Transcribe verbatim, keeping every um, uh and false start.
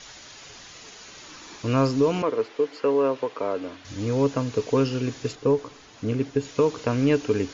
У нас дома растут целые авокадо. У него там такой же лепесток. Не лепесток, там нету лепестка.